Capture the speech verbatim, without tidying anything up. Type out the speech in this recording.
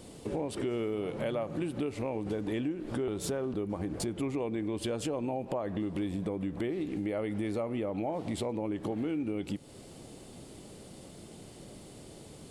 Je pense qu'elle a plus de chances d'être élue que celle de Marine. C'est toujours en négociation, non pas avec le président du pays, mais avec des amis à moi qui sont dans les communes qui